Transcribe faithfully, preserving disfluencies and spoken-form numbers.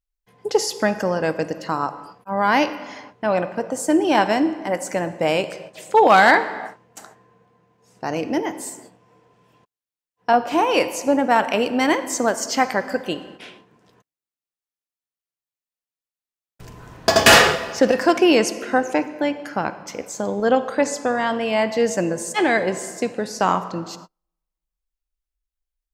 and just sprinkle it over the top. All right, now we're going to put this in the oven, and it's going to bake for about eight minutes. Okay, it's been about eight minutes, so let's check our cookie. So the cookie is perfectly cooked. It's a little crisp around the edges, and the center is super soft and